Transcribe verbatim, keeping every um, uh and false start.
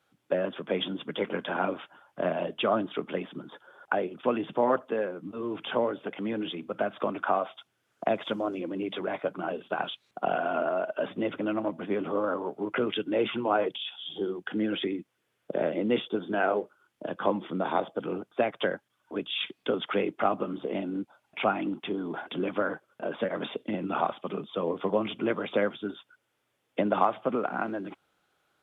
beds for patients, in particular to have uh, joints replacements. I fully support the move towards the community, but that's going to cost extra money, and we need to recognise that. Uh, a significant number of people who are recruited nationwide to community uh, initiatives now uh, come from the hospital sector, which does create problems in trying to deliver a service in the hospital. So if we're going to deliver services in the hospital and in the